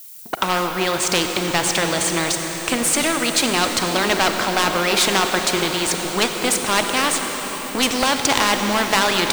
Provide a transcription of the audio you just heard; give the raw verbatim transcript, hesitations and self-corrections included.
Our real estate investor listeners, consider reaching out to learn about collaboration opportunities with this podcast. We'd love to add more value to